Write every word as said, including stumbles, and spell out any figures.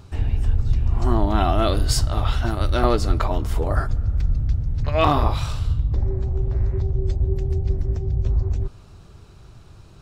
Oh wow, that was oh, that, that was uncalled for. Oh.